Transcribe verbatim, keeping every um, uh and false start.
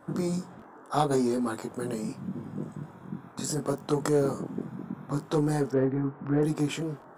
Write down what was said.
भी आ गई है मार्केट में नई, जिसमें पत्तों के पत्तों में वेरिकेशन